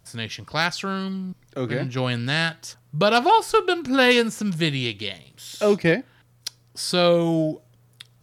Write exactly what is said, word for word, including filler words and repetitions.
Assassination Classroom. Okay. Been enjoying that. But I've also been playing some video games. Okay. So,